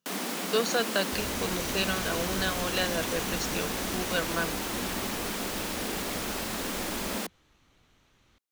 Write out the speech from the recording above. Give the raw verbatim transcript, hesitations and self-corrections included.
Dos ataques condujeron a una ola de represión gubernamental.